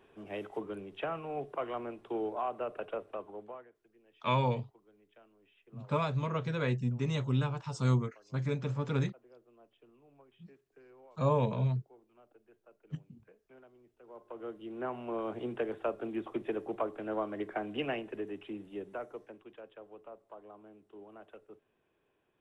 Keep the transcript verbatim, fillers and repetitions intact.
Mihail Cogălnicianu. Parlamentul a dat această aprobare. اه طلعت مرة كده بقت الدنيا كلها فاتحة سايبر، فاكر انت الفترة دي؟ اه اه Noi la Ministerul Apărării ne-am interesat în discuțiile cu partenerul american dinainte de decizie dacă pentru ceea ce a votat Parlamentul în această